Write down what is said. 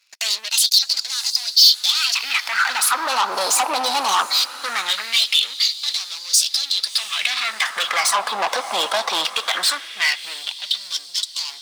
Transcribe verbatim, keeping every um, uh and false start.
Thì người ta sẽ chỉ có cái nỗi lo đó thôi. Chả ai rảnh đặt câu hỏi là sống để làm gì, sống để như thế nào. Nhưng mà ngày hôm nay kiểu bắt đầu mọi người sẽ có nhiều cái câu hỏi đó hơn. Đặc biệt là sau khi mà tốt nghiệp á, thì cái cảm xúc mà buồn bã trong mình nó còn